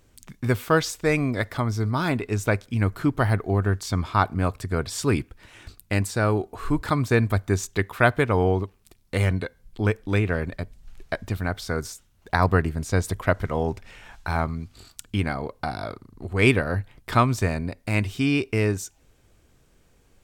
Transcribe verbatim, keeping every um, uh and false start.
the first thing that comes in mind is like, you know, Cooper had ordered some hot milk to go to sleep. And so who comes in but this decrepit old, and li- later in, at, at different episodes, Albert even says decrepit old, um, you know, uh, waiter comes in, and he is